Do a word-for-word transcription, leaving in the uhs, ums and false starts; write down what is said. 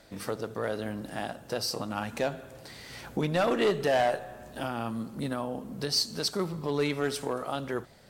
for the brethren at Thessalonica. We noted that, um, you know, this, this group of believers were under